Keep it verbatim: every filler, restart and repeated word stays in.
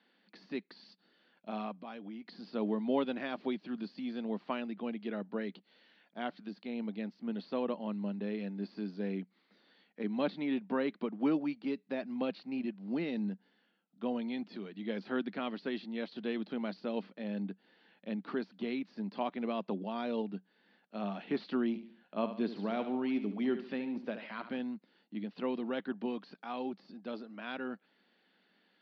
six uh, bye weeks. So we're more than halfway through the season. We're finally going to get our break after this game against Minnesota on Monday, and this is a a much-needed break, but will we get that much-needed win going into it? You guys heard the conversation yesterday between myself and and Chris Gates and talking about the wild uh, history of this rivalry, the weird things that happen. You can throw the record books out. It doesn't matter.